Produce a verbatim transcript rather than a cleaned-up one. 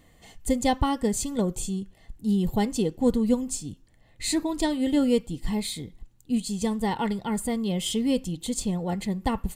增加八个新楼梯，以缓解过度拥挤。施工将于六月底开始，预计将在二零二三年十月底之前完成大部分